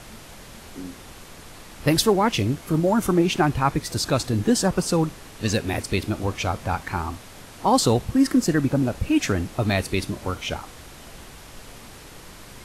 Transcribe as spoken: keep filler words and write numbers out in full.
Thanks for watching. For more information on topics discussed in this episode, visit Matt's Basement Workshop dot com. Also, please consider becoming a patron of Matt's Basement Workshop.